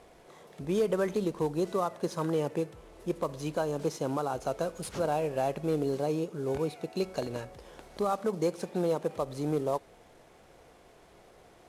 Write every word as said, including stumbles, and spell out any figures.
B A double T लिखोगे तो आपके सामने यहाँ पे ये पबजी का यहाँ पे सिंबल आ जाता है, उस पर आए राइट में मिल रहा है ये लोगो, इस पर क्लिक कर लेना है। तो आप लोग देख सकते हैं यहाँ पे पबजी में लॉक